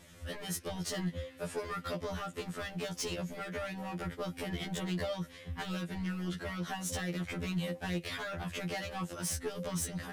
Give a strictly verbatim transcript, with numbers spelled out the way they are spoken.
Witness bulletin. A former couple have been found guilty of murdering Robert Wilkin in Donegal. An eleven-year-old girl has died after being hit by a car after getting off a school bus in